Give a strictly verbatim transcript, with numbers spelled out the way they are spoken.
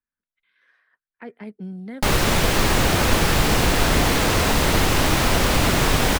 I I'd never